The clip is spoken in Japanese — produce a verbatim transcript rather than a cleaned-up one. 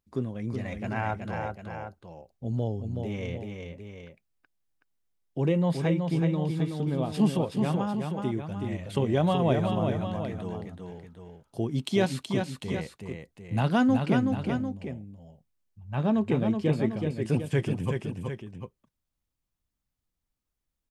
くのがいいんじゃないかなと思うんで、俺の最近のおすすめは、そうそう、山っていうかね、そう、山は山は山だけど、こう行きやすくて、長野県の、長野県が行きやすいから別だけど、